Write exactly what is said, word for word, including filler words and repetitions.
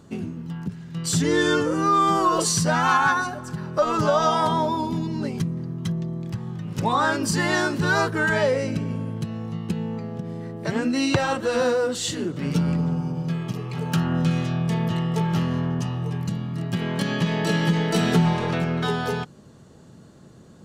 Two sides of lonely, one's in the grave and the other should be.